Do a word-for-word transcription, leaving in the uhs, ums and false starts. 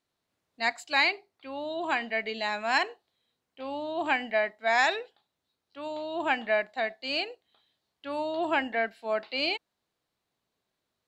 Next line, two hundred eleven, two hundred twelve, two hundred thirteen, two hundred fourteen,